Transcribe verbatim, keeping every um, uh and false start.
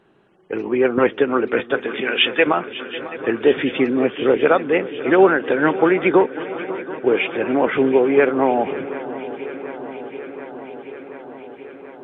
El gobierno este no le presta atención a ese tema, el déficit nuestro es grande, y luego en el terreno político, pues tenemos un gobierno